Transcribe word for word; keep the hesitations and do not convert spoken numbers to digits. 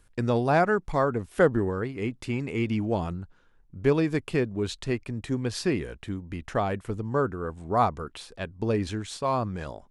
In the latter part of February eighteen eighty-one, Billy the Kid was taken to Mesilla to be tried for the murder of Roberts at Blazer's sawmill.